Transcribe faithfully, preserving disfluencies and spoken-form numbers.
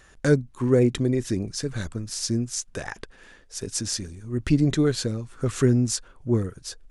A great many things have happened since that, said Cecilia, repeating to herself her friend's words.